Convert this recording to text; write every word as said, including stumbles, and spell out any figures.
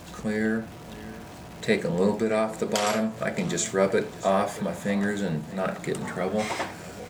Clear. Take a little bit off the bottom. I can just rub it off my fingers and not get in trouble.